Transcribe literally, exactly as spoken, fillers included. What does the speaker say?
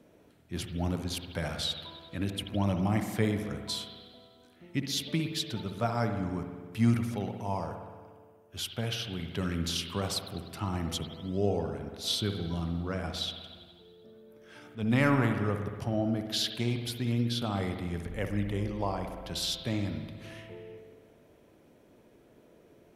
is one of his best, and it's one of my favorites. It speaks to the value of beautiful art, especially during stressful times of war and civil unrest. The narrator of the poem escapes the anxiety of everyday life to stand